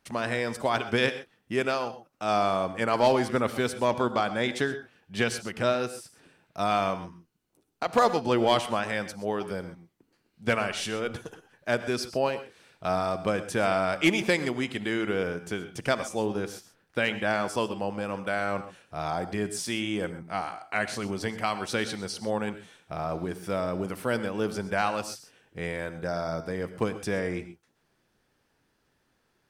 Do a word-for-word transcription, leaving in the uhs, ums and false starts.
my hands quite a bit, you know, um, and I've always been a fist bumper by nature just because. Um, I probably wash my hands more than than I should at this point. Uh, but uh, anything that we can do to to, to kind of slow this thing down, slow the momentum down. Uh, I did see, and uh, actually was in conversation this morning uh, with uh, with a friend that lives in Dallas, and uh, they have put a